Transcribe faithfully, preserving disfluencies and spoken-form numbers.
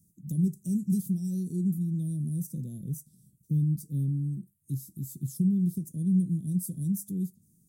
damit endlich mal irgendwie ein neuer Meister da ist. Und ähm, ich, ich, ich schummel mich jetzt auch nicht mit einem eins zu eins durch.